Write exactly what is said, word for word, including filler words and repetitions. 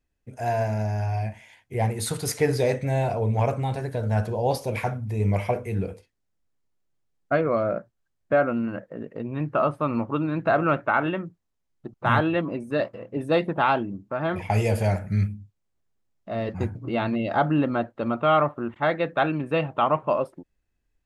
آه يعني السوفت سكيلز بتاعتنا او المهارات الناعمه بتاعتنا كانت هتبقى واصله لحد مرحله ايه دلوقتي؟ ايوه فعلا. ان انت اصلا المفروض ان انت قبل ما تتعلم مم. تتعلم ازاي ازاي تتعلم، فاهم؟ الحقيقه فعلا. مم. آه تت... يعني قبل ما ت... ما تعرف الحاجه تتعلم ازاي هتعرفها اصلا.